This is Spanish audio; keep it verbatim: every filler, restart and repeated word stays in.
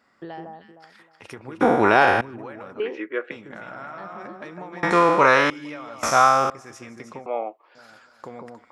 Claro. Es que es muy popular, es muy bueno de Sí. principio a fin. Ah, Ajá. hay un momento por ahí avanzado que se siente como, como